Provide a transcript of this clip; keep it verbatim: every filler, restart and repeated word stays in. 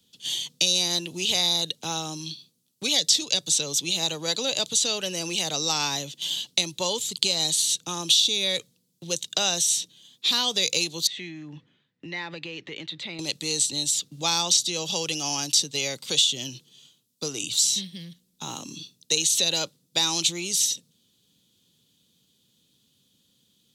And we had um, we had two episodes. We had a regular episode, and then we had a live. And both guests um, shared with us how they're able to navigate the entertainment business while still holding on to their Christian beliefs. Mm-hmm. Um, they set up boundaries